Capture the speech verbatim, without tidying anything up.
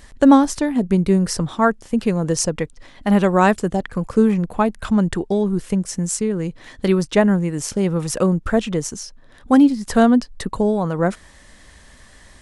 The master had been doing some hard thinking on this subject, and had arrived at that conclusion quite common to all who think sincerely, that he was generally the slave of his own prejudices, when he determined to call on the Rev.